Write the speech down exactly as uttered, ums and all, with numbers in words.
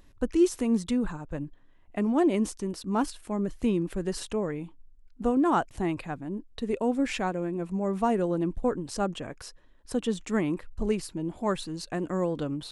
But these things do happen, and one instance must form a theme for this story, though not, thank heaven, to the overshadowing of more vital and important subjects, such as drink, policemen, horses, and earldoms.